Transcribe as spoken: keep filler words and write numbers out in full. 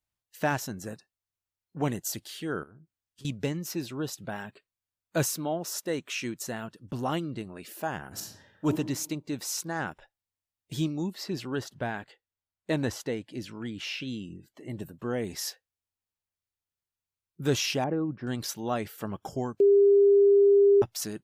fastens it. When it's secure, he bends his wrist back. A small stake shoots out blindingly fast with a distinctive snap. He moves his wrist back, and the stake is re-sheathed into the brace. The shadow drinks life from a corpse opposite,